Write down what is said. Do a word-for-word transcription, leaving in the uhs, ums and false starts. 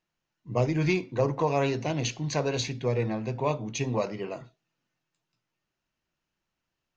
Badirudi gaurko garaietan hezkuntza berezituaren aldekoak gutxiengoak direla.